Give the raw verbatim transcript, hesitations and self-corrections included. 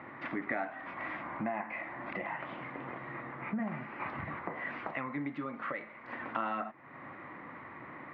we've got Mac Daddy. Mac. And we're going to be doing crate. Uh,